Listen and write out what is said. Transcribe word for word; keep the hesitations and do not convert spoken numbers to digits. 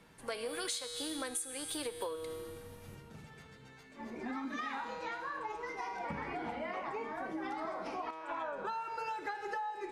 Bureau Shakeel Mansuri की report.